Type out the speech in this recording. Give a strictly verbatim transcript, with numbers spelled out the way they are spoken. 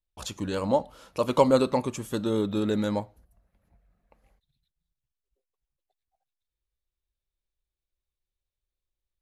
particulièrement. Ça fait combien de temps que tu fais de, de l'M M A?